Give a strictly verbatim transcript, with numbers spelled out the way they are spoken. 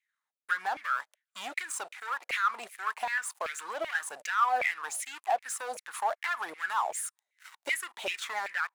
Remember, you can support Comedy Forecast for as little as a dollar and receive episodes before everyone else. Visit patreon dot